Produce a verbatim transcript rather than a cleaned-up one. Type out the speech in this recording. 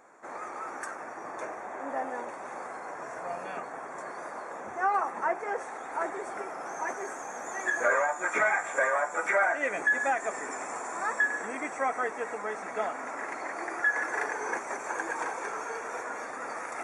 I'm done now. What's now? No, I just, I just, I just. Stay off the track. Stay off the track. Steven, get back up here. Huh? Leave your truck right there till the race is done.